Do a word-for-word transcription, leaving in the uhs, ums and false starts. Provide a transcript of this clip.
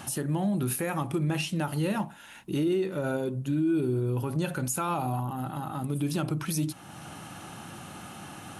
essentiellement de faire un peu machine arrière et euh, de euh, revenir comme ça à un, à un mode de vie un peu plus équilibré.